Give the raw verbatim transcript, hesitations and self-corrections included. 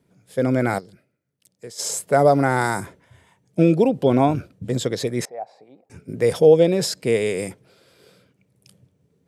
fenomenal. Estaba una, un grupo, ¿no? Pienso que se dice así, de jóvenes que